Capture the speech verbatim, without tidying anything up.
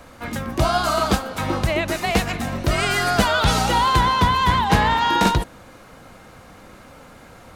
Oh, baby, baby, please don't go.